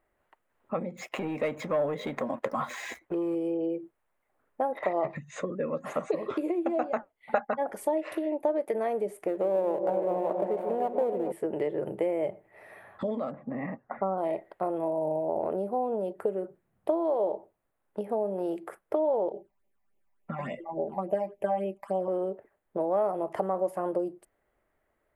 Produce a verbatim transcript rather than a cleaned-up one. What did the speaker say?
ファミチキが一番美味しいと思ってます。えー、なんかそうでもなさそう。いやいやいや、なんか最近食べてないんですけど、あの私シンガポールに住んでるんで。そうなんですね。はい、あの日本に来ると日本に行くと、はい、あのまあ、大体買うのはあの卵サンドイッチ